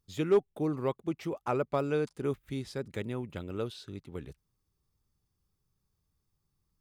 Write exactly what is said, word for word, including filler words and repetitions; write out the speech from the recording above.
ضِلعُک کُل رۄقبہٕ چھُ اَلہٕ پَلہٕ تٔرہ فی صد گَنیو جنگلَو سۭتۍ ؤلِتھ۔